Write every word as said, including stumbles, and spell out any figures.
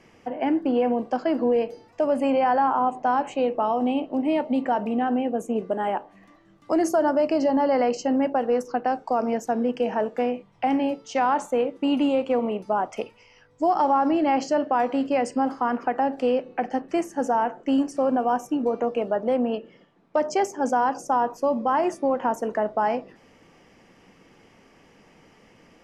M P A मुंतखब हुए तो वज़ीर आला आफ्ताब शेरपाव ने उन्हें अपनी काबीना में वज़ीर बनाया। उन्नीस सौ नब्बे के जनरल इलेक्शन में परवेज़ खटक कौमी असम्बली के हल्के एन ए चार से पी डी ए के उम्मीदवार थे। वो अवामी नेशनल पार्टी के अजमल खान खटक के अड़तीस हज़ार तीन सौ नवासी वोटों के बदले में पच्चीस हज़ार सात सौ बाईस वोट हासिल कर पाए